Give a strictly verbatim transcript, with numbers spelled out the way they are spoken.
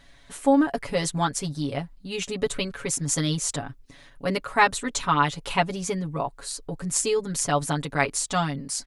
Former occurs once a year, usually between Christmas and Easter, when the crabs retire to cavities in the rocks or conceal themselves under great stones.